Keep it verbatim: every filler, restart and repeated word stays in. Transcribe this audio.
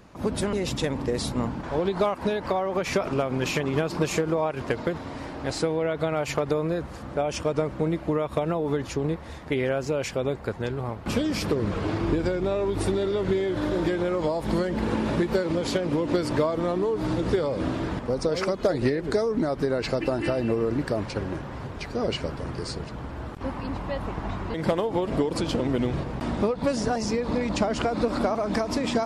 Խոչում ես չեմ տեսնում։ Օլիգարխները կարող է շատ լավ նշեն, իրենց նշելու առիթ է պետք։ Սովորական աշխատողներ աշխատանք ունի, ուրախանա, ով էլ չունի, երազա աշխատանք գտնելու համար։ Չէ՞ շտոն։ Եթե հնարավորություններով եւ ընկերներով հաղթվենք, միտեղ նշենք որպես գարնանոր, դա հա։ Բայց աշխատանք, երբ կա որ մի հատ աշխատանքային օրը կամ չլինի։ Չկա աշխատանք այսօր։ Դուք ինչպես եք աշխատում։ Ինքանով որ գործի չեմ գնում։ Որպես այս երկրի աշխատող քաղաքացի